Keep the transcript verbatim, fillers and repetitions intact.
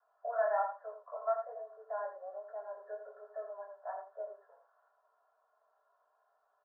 Un ragazzo con bassa identità e bene che hanno ridotto tutta l'umanità in schiavitù.